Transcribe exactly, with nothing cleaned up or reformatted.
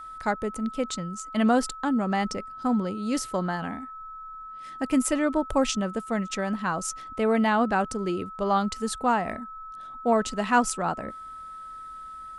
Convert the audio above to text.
carpets, and kitchens in a most unromantic, homely, useful manner. A considerable portion of the furniture in the house they were now about to leave belonged to the squire, or to the house rather.